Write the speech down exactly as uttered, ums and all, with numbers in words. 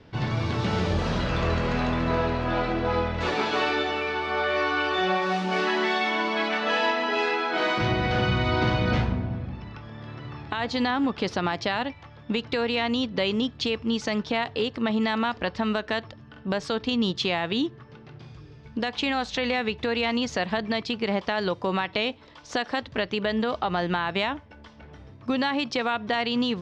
આજના મુખ્ય સમાચાર. વિક્ટોરિયાની દૈનિક ચેપની સંખ્યા એક મહિનામાં પ્રથમ વખત બસોથી નીચે આવી. દક્ષિણ ઓસ્ટ્રેલિયા વિક્ટોરિયાની સરહદ નજીક રહેતા લોકો માટે સખત પ્રતિબંધો અમલમાં આવ્યા. ગુનાહિત જવાબદારીની